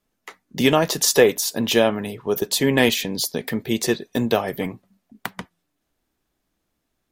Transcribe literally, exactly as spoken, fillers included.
The United States and Germany were the two nations that competed in diving.